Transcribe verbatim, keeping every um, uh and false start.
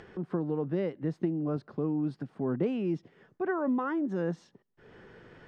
For a little bit, this thing was closed for days, but it reminds us